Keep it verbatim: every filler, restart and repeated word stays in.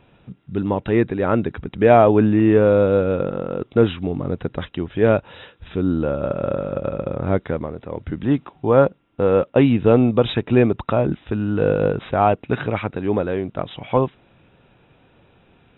بالمعطيات اللي عندك بتبيعها واللي آه تنجموا معناتها تحكيوا فيها في هكا معناتها بوبليك. وأيضا برشا كلام تقال في الساعات الأخرى حتى اليوم العيون تاع الصحف